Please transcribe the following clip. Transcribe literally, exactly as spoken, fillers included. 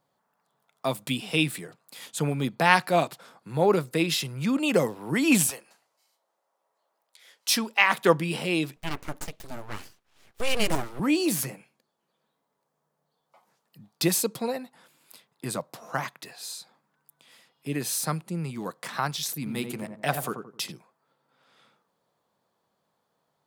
of behavior. So when we back up motivation, you need a reason to act or behave in a particular way. We need a reason. Discipline is a practice. It is something that you are consciously making an effort to.